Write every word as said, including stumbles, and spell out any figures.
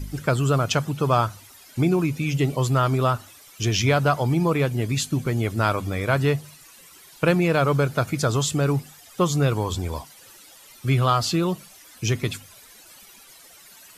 Prezidentka Zuzana Čaputová minulý týždeň oznámila, že žiada o mimoriadne vystúpenie v Národnej rade. Premiéra Roberta Fica zo Smeru to znervóznilo. Vyhlásil, že keď